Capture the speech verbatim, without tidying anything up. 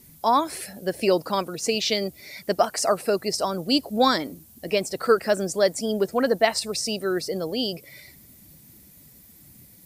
Off the field conversation, the Bucs are focused on week one against a Kirk Cousins-led team with one of the best receivers in the league.